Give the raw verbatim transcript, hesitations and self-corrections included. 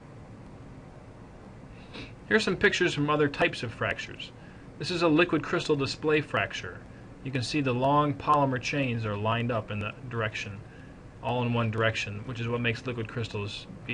Here are some pictures from other types of fractures. This is a liquid crystal display fracture. You can see the long polymer chains are lined up in the direction, all in one direction, which is what makes liquid crystals